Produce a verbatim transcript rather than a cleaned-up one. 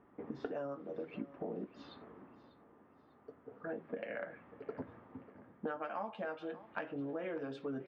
Take this down another few points. Right there. Now if I all caps it, I can layer this with a